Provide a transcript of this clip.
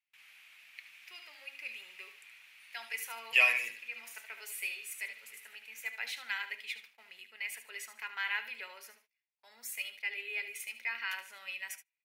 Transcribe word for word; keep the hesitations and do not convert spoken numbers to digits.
Tudo muito lindo. Então, pessoal, yani, eu queria mostrar pra vocês. Espero que vocês também tenham se apaixonado aqui junto comigo, né? Essa coleção tá maravilhosa. Como sempre, a Lili e a Alice sempre arrasam aí nas